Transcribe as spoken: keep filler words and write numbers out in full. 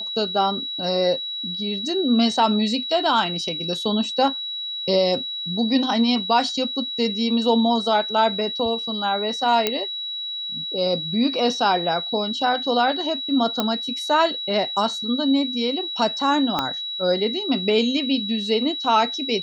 noktadan e, girdin. Mesela müzikte de aynı şekilde. Sonuçta e, bugün hani başyapıt dediğimiz o Mozart'lar, Beethoven'lar vesaire e, büyük eserler, konçertolarda hep bir matematiksel e, aslında ne diyelim patern var. Öyle değil mi? Belli bir düzeni takip